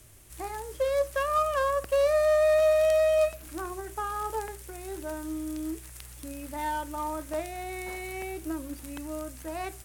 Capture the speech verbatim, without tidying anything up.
And she's so lucky from her father's prison. She's had Lord Bateman, she would bet